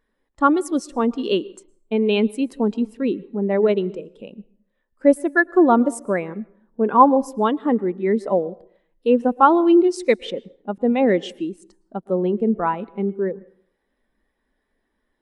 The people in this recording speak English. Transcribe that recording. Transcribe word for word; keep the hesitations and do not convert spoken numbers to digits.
Thomas was twenty-eight and Nancy twenty-three when their wedding day came. Christopher Columbus Graham, when almost one hundred years old, gave the following description of the marriage feast of the Lincoln bride and groom.